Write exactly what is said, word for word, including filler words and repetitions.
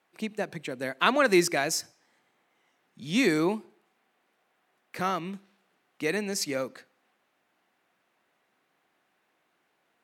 Keep that picture up there. I'm one of these guys. You come, get in this yoke.